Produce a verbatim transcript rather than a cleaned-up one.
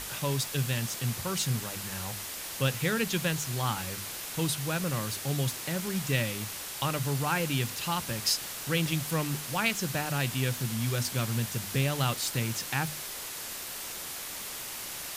host events in person right now, but Heritage Events Live hosts webinars almost every day on a variety of topics, ranging from why it's a bad idea for the U S government to bail out states after